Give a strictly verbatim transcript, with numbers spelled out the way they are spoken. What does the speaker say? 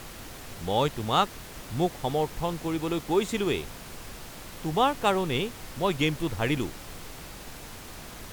মই তোমাক মোক সমৰ্থন কৰিবলৈ কৈছিলোৱেই। তোমাৰ কাৰণেই মই গে'মটোত হাৰিলোঁ।